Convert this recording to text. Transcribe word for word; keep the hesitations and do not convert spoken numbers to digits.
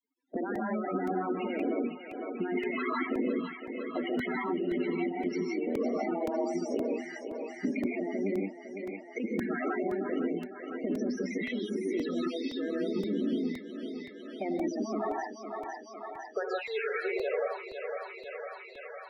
But I know they are okay. My friend, but the ground in the entity is all safe. Dignify my worthy, and the sufficiency to and this moment, but